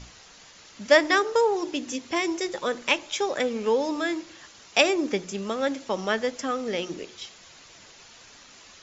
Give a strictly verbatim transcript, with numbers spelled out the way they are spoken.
The number will be dependent on actual enrollment and the demand for mother tongue language.